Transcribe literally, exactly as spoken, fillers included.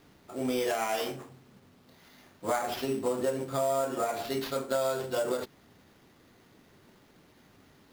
उमेर आए। वार्षिक भोजन खर्च, वार्षिक सदस्य, दर वर्ष